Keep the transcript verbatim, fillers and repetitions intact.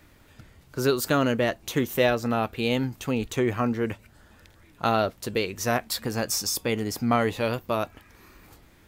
because it was going at about two thousand R P M, twenty-two hundred uh, to be exact, because that's the speed of this motor. But